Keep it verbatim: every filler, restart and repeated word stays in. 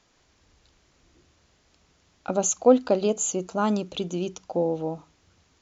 а во сколько лет светлане предвиково